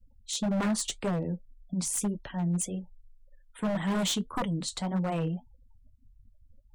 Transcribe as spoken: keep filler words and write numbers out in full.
She must go and see Pansy. From her she couldn't turn away.